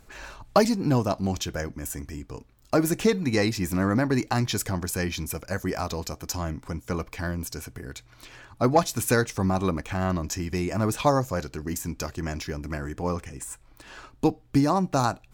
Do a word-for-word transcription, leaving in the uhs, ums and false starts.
I didn't know that much about missing people. I was a kid in the eighties and I remember the anxious conversations of every adult at the time when Philip Kearns disappeared. I watched The Search for Madeleine McCann on T V and I was horrified at the recent documentary on the Mary Boyle case. But beyond that,